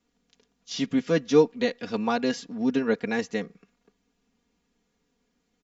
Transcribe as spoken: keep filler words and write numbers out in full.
she prefer joke that her mothers wouldn't recognise them